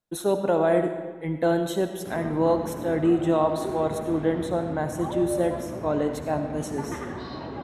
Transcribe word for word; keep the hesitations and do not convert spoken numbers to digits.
Also provide internships and work study jobs for students on Massachusetts college campuses.